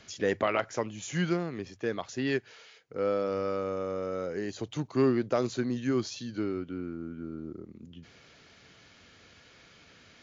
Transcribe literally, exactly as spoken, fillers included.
s'il n'avait pas l'accent du Sud, mais c'était un Marseillais. Euh, et surtout que dans ce milieu aussi de, de, de, de